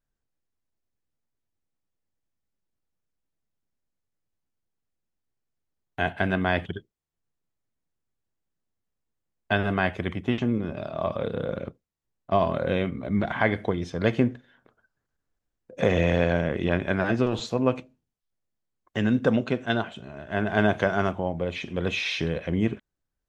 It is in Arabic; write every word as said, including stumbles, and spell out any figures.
انا معاك انا معاك ريبيتيشن اه, آه آه، حاجه كويسه، لكن آه يعني انا عايز اوصل لك ان انت ممكن، انا انا انا ك- انا كو- بلاش بلاش امير.